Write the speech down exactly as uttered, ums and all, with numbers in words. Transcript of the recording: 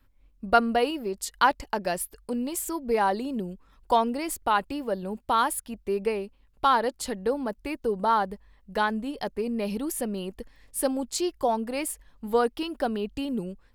ਬੰਬਈ ਵਿੱਚ ਅੱਠ ਅਗਸਤ ਉੱਨੀ ਸੌ ਬਿਆਲ਼ੀ ਨੂੰ ਕਾਂਗਰਸ ਪਾਰਟੀ ਵੱਲੋਂ ਪਾਸ ਕੀਤੇ ਗਏ ਭਾਰਤ ਛੱਡੋ ਮਤੇ ਤੋਂ ਬਾਅਦ, ਗਾਂਧੀ ਅਤੇ ਨਹਿਰੂ ਸਮੇਤ ਸਮੁੱਚੀ ਕਾਂਗਰਸ ਵਰਕਿੰਗ ਕਮੇਟੀ ਨੂੰ